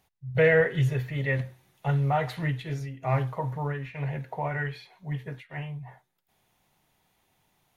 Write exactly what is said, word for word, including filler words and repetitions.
Bear is defeated, and Max reaches the I Corporation headquarters with the train.